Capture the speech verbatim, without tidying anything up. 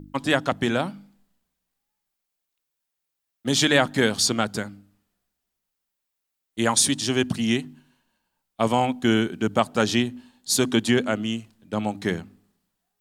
chanter a cappella, mais je l'ai à cœur ce matin. Et ensuite, je vais prier avant que de partager ce que Dieu a mis dans mon cœur.